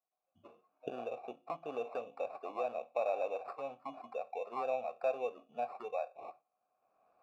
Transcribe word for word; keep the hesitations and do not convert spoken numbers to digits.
Los subtítulos en castellano para la versión física corrieron a cargo de Ignacio Valls.